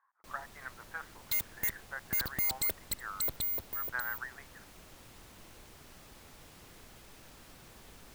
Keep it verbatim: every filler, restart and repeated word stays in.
The cracking of the pistols they expected every moment to hear would have been a relief.